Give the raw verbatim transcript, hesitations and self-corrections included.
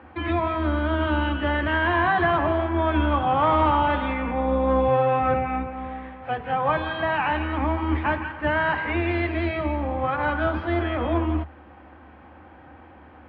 حتى حين وأبصرهم